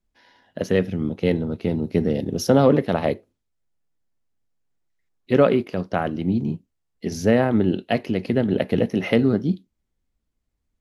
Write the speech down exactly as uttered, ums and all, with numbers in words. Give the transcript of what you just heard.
اسافر من مكان لمكان وكده يعني. بس انا هقول لك على حاجه، ايه رايك لو تعلميني ازاي اعمل اكله كده من الاكلات الحلوه دي،